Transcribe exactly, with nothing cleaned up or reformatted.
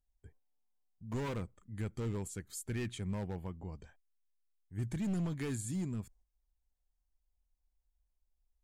Город готовился к встрече Нового года. Витрины магазинов,